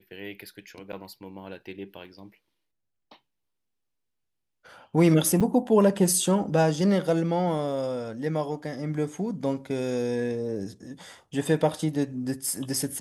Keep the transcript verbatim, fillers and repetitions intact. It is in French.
préféré? Qu'est-ce que tu regardes en ce moment à la télé, par exemple? Oui, merci beaucoup pour la question. Bah, généralement, euh, les Marocains aiment le foot, donc euh, je fais partie de, de, de cette